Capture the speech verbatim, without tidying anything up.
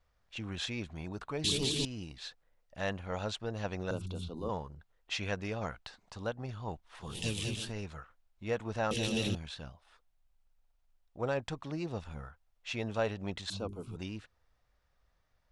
She received me with great ease, and her husband having left us alone, she had the art to let me hope for every favor, yet without showing herself. When I took leave of her, she invited me to supper for the evening.